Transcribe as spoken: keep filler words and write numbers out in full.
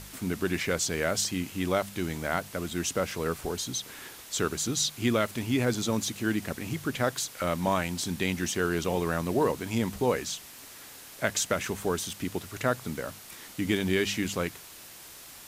from the British S A S. He, he left doing that. That was their Special Air Forces services. He left, and he has his own security company. He protects uh, mines in dangerous areas all around the world, and he employs ex-Special Forces people to protect them there. You get into issues like